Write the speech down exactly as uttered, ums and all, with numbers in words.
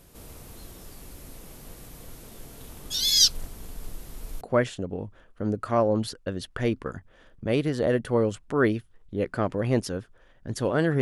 Questionable from the columns of his paper, made his editorials brief yet comprehensive, until under his